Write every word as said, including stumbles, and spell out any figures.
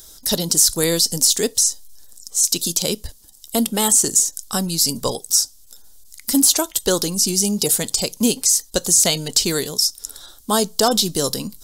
cut into squares and strips, sticky tape, and masses. I'm using bolts. Construct buildings using different techniques, but the same materials. My dodgy building